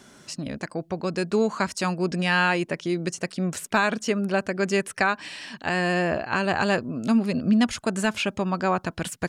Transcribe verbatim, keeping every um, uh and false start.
nie wiem, taką pogodę ducha w ciągu dnia i taki, być takim wsparciem dla tego dziecka. Ale, ale no mówię, mi na przykład zawsze pomagała ta perspektywa